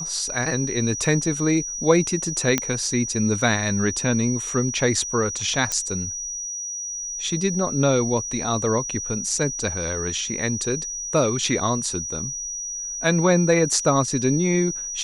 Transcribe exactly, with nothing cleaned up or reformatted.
and inattentively waited to take her seat in the van returning from Chaseborough to Shaston. She did not know what the other occupants said to her as she entered, though she answered them, and when they had started anew,